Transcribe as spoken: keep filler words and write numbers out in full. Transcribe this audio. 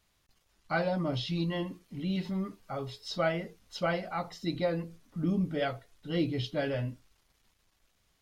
Alle Maschinen liefen auf zwei zweiachsigen Bloomberg-Drehgestellen.